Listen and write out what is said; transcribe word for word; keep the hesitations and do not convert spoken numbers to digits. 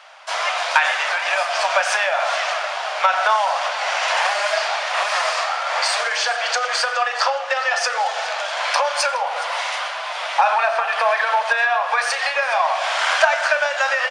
Allez, les deux leaders qui sont passés euh, maintenant sous le chapiteau. Nous sommes dans les trente dernières secondes. trente secondes avant la fin du temps réglementaire. Voici le leader, Ty Tremaine, l'Américain.